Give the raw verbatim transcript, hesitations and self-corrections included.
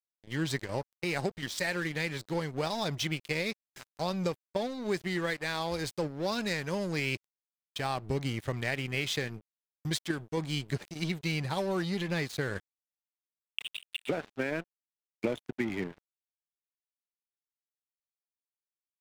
years ago. Hey, I hope your Saturday night is going well. I'm Jimmy K. On the phone with me right now is the one and only Ja Boogie from Natty Nation. Mister Boogie, good evening. How are you tonight, sir? Blessed, man. Blessed to be here.